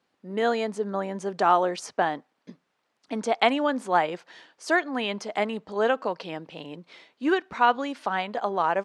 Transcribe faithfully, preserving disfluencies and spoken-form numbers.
millions and millions of dollars spent into anyone's life, certainly into any political campaign, you would probably find a lot of